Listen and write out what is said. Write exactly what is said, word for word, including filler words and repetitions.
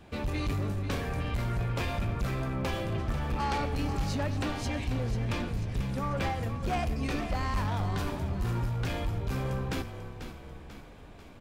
All these judgments you're hearing, don't let them get you down.